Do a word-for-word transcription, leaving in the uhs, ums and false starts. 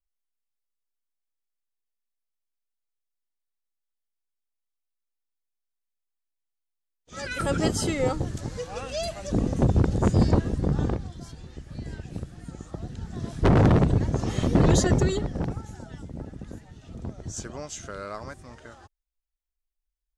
Je grimper dessus. Hein. Il me chatouille. C'est bon, je fais la larmette mon cœur.